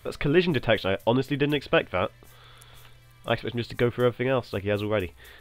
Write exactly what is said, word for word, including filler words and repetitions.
That's collision detection. I honestly didn't expect that. I expect him just to go through everything else like he has already.